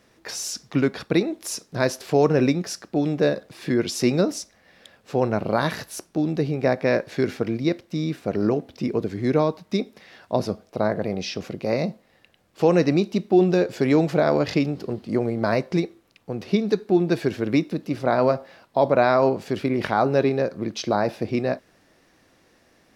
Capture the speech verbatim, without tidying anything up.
Glück bringt's, heisst vorne links gebunden für Singles, vorne rechts gebunden hingegen für Verliebte, Verlobte oder Verheiratete. Also die Trägerin ist schon vergeben. Vorne in der Mitte gebunden für Jungfrauen, Kinder und junge Mädchen. Und hinten gebunden für verwitwete Frauen, aber auch für viele Kellnerinnen, weil die Schleife hinten